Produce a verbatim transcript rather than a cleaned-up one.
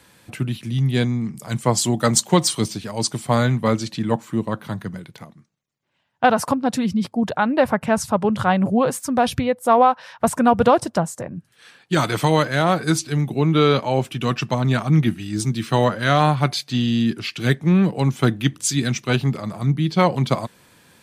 natürlich Linien einfach so ganz kurzfristig ausgefallen, weil sich die Lokführer krank gemeldet haben. Ja, das kommt natürlich nicht gut an. Der Verkehrsverbund Rhein-Ruhr ist zum Beispiel jetzt sauer. Was genau bedeutet das denn? Ja, der V R R ist im Grunde auf die Deutsche Bahn ja angewiesen. Die V R R hat die Strecken und vergibt sie entsprechend an Anbieter, unter anderem